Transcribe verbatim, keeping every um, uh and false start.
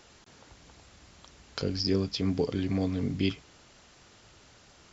как сделать лимон имбирь